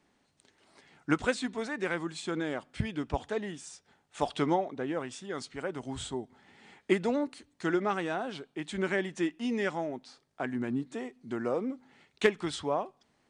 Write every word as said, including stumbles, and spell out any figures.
Le présupposé des révolutionnaires, puis de Portalis, fortement d'ailleurs ici inspiré de Rousseau, est donc que le mariage est une réalité inhérente à l'humanité de l'homme, quel que soit